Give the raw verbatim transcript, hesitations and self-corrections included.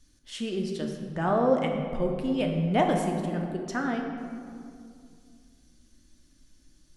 She is just dull and pokey and never seems to have a good time.